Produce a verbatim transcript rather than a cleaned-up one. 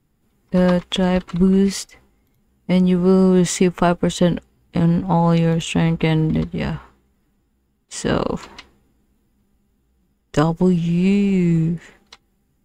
the type boost, and you will receive five percent in all your strength. And yeah, so W